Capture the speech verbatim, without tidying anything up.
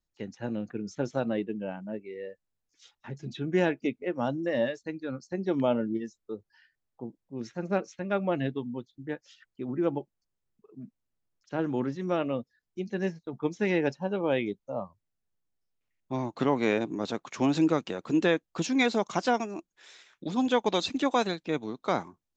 괜찮은 그런 설사나 이런 걸 안 하게. 하여튼 준비할 게 꽤 많네. 생존 생존만을 위해서도 그, 그 생각 생각만 해도 뭐 준비 우리가 뭐 잘 모르지만은 인터넷에 좀 검색해가 찾아봐야겠다. 어, 그러게. 맞아. 좋은 생각이야. 근데 그 중에서 가장 우선적으로 챙겨가야 될 게 뭘까?